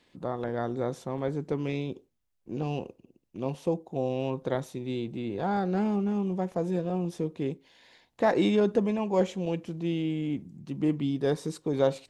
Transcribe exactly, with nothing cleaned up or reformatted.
da legalização, mas eu também não, não sou contra, assim, de, de, ah, não, não, não vai fazer não, não sei o quê. Ca- E eu também não gosto muito de, de bebida, essas coisas. Acho que